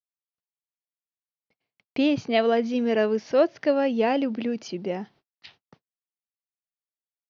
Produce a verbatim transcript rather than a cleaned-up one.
Песня Владимира Высоцкого «Я люблю тебя».